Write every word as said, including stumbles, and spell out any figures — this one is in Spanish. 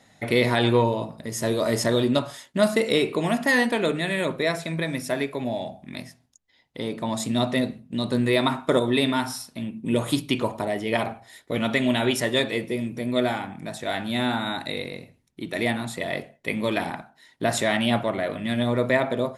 que es algo, es algo, es algo lindo. No sé, eh, como no está dentro de la Unión Europea, siempre me sale como, me- eh, como si no, te- no tendría más problemas en- logísticos para llegar, porque no tengo una visa. Yo eh, ten- tengo la, la ciudadanía eh, italiana, o sea, eh, tengo la, la ciudadanía por la Unión Europea, pero